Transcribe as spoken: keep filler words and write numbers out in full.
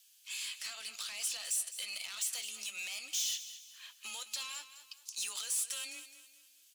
Caroline Preisler ist in erster Linie Mensch, Mutter, Juristin